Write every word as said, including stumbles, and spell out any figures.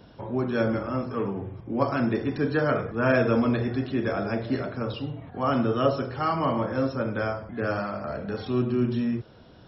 ko jami'an tsaro wa'anda ita jihar za ya zama na ita ke da alhaki a kansu, wa'anda za su kama ma 'yan sanda da sojoji